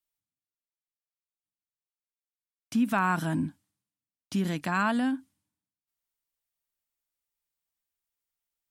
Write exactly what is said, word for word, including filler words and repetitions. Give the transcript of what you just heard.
Die Waren, die Regale,